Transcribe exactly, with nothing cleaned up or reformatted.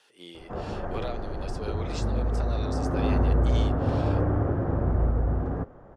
и выравнивание своего личного эмоционального состояния и